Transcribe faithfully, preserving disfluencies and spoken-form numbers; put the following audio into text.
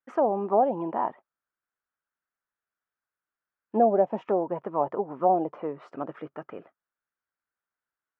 Så om var ingen där. Nora förstod att det var ett ovanligt hus de hade flyttat till.